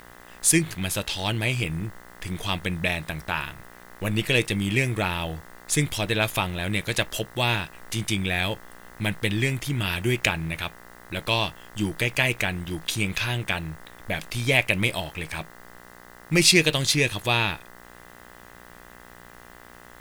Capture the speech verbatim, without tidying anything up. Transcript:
ซึ่งมันสะท้อนมาให้เห็นถึงความเป็นแบรนด์ต่างๆวันนี้ก็เลยจะมีเรื่องราวซึ่งพอได้รับฟังแล้วเนี่ยก็จะพบว่าจริงๆแล้วมันเป็นเรื่องที่มาด้วยกันนะครับแล้วก็อยู่ใกล้ๆกันอยู่เคียงข้างกันแบบที่แยกกันไม่ออกเลยครับไม่เชื่อก็ต้องเชื่อครับว่า